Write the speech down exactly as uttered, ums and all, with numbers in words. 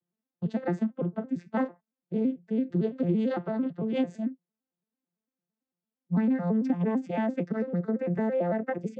Muchas gracias por participar. Eh, ¿Qué tu querida para nuestra audiencia? Bueno, muchas gracias. Estoy muy contenta de haber participado.